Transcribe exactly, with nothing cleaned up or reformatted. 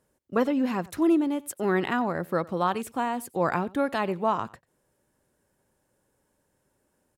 Whether you have twenty minutes or an hour for a Pilates class or outdoor guided walk,